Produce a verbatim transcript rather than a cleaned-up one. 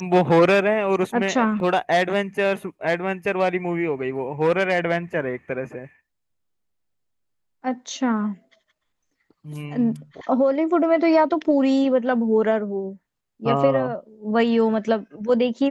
वो हॉरर है और उसमें अच्छा। थोड़ा एडवेंचर एडवेंचर वाली मूवी हो गई, वो हॉरर एडवेंचर है एक तरह से। अच्छा। हम्म। हॉलीवुड में तो या तो पूरी मतलब हॉरर हो, या फिर हाँ। अ, वही हो, मतलब वो देखी